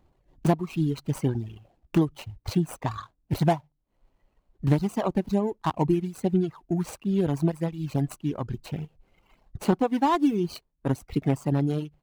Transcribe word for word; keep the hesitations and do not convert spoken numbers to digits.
Zabuší ještě silněji. Tluče, tříská, řve. Dveře se otevřou a objeví se v nich úzký, rozmrzelý ženský obličej. Co to vyvádíš? Rozkřikne se na něj